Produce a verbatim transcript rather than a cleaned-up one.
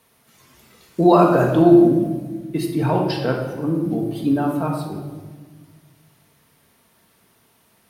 Ouagadougou ist die Hauptstadt von Burkina Faso.